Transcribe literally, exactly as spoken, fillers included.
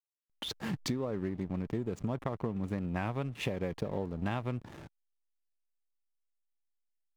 Do I really want to do this? My parkrun was in Navan. Shout out to all the Navan.